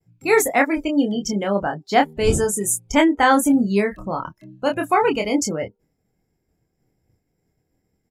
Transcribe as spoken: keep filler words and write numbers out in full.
Here's everything you need to know about Jeff Bezos' ten thousand year clock. But before we get into it,